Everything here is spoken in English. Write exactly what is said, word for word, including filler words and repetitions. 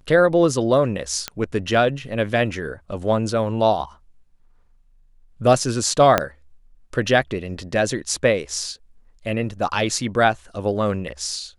Terrible is aloneness with the judge and avenger of one's own law. Thus is a star, projected into desert space and into the icy breath of aloneness.